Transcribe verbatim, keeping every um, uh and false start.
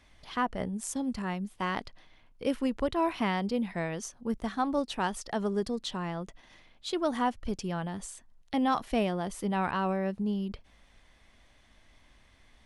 It happens sometimes that, if we put our hand in hers with the humble trust of a little child, she will have pity on us, and not fail us in our hour of need.